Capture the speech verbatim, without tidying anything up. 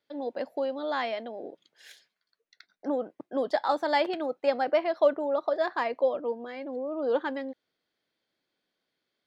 หนูไปคุยเมื่อไรอะ หนู หนู หนูจะเอาสไลด์ที่หนูเตรียมไว้ไปให้เขาดู แล้วเขาจะหายโกรธหนูไหม? หนูไม่รู้หนูจะทำยัง